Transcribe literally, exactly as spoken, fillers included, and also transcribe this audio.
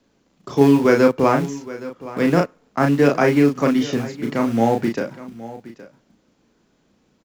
Cold weather plants, when not under ideal conditions, become more bitter.